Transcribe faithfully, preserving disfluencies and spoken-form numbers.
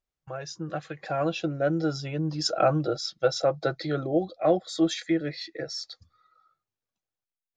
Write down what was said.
Die meisten afrikanischen Länder sehen dies anders, weshalb der Dialog auch so schwierig ist.